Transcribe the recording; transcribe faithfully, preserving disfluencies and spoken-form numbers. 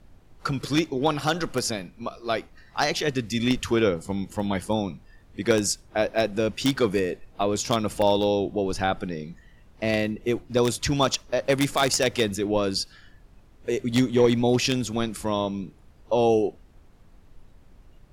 Complete one hundred percent. Like, I actually had to delete Twitter from, from my phone because at, at the peak of it, I was trying to follow what was happening. And it there was too much. Every five seconds, it was, it, you, your emotions went from, oh,